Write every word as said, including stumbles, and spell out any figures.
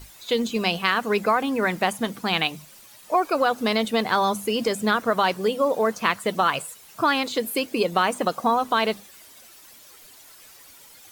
questions you may have regarding your investment planning. Orca Wealth Management, L L C does not provide legal or tax advice. Clients should seek the advice of a qualified